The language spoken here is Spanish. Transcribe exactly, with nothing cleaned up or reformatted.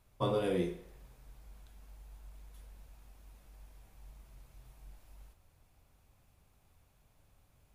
cuando le vi.